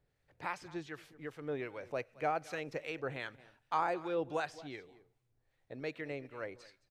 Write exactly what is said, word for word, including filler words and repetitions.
Passages you're, you're familiar with, like God saying to Abraham, I will bless you and make your name great.